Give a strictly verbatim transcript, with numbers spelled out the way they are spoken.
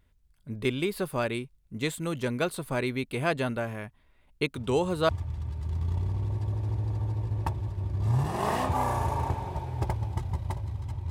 Delhi safari, ਜਿਸ ਨੂੰ ਜੰਗਲ ਸਫ਼ਾਰੀ ਵੀ ਕਿਹਾ ਜਾਂਦਾ ਹੈ, ਇੱਕ ਦੋ ਹਜ਼ਾਰ